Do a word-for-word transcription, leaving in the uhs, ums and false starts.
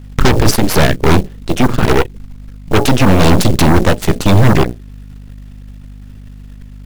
Purpose exactly did you hide it? What did you mean to do with that fifteen hundred?